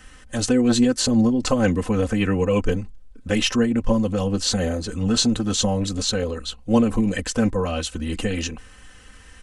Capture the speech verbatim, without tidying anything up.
As there was yet some little time before the theatre would open, they strayed upon the velvet sands and listened to the songs of the sailors, one of whom extemporized for the occasion.